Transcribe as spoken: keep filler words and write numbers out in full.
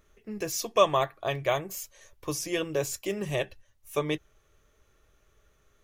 des Supermarkteingangs posierender Skinhead vermittelt